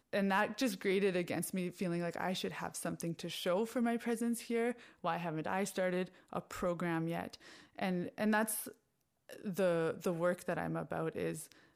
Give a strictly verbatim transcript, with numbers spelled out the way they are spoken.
And that just grated against me, feeling like I should have something to show for my presence here. Why haven't I started a program yet? And and that's the the work that I'm about, is